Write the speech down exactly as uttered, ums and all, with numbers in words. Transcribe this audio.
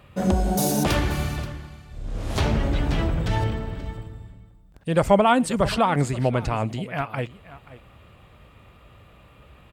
In der Formel eins überschlagen sich momentan die Ereignisse.